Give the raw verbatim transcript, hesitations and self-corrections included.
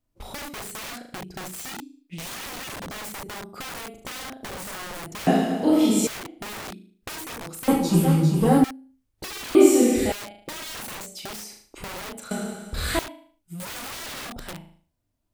professeur est aussi juge d'enseignant correcteur examinateur officiel. C'est pour ça qu'il donne les secrets et les astuces pour être prêt, vraiment prêt.